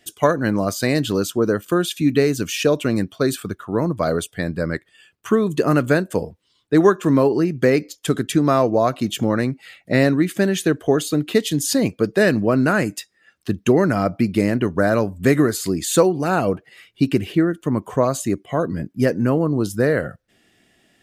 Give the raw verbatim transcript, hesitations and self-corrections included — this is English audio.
his partner in Los Angeles, where their first few days of sheltering in place for the coronavirus pandemic proved uneventful. They worked remotely, baked, took a two-mile walk each morning, and refinished their porcelain kitchen sink. But then, one night, the doorknob began to rattle vigorously, so loud he could hear it from across the apartment, yet no one was there.